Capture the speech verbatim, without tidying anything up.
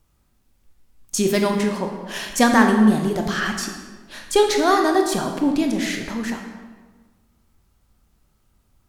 几分钟之后，江大林勉力地爬起，将陈阿南的脚步垫在石头上。